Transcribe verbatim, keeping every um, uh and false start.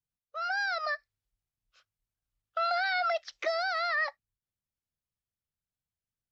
Мама! Мамочка!